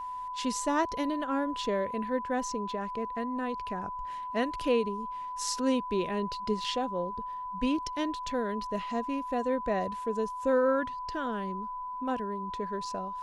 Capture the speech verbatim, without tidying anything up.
She sat in an armchair in her dressing jacket and nightcap, and Katy, sleepy and disheveled, beat and turned the heavy feather bed for the third time, muttering to herself.